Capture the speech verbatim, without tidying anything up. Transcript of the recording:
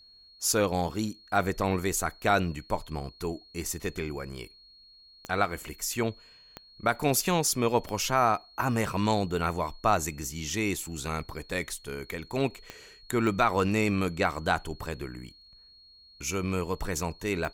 Sir Henry avait enlevé sa canne du porte-manteau et s'était éloigné. À la réflexion, ma conscience me reprocha amèrement de n'avoir pas exigé, sous un prétexte quelconque, que le baronnet me gardât auprès de lui. Je me représentai la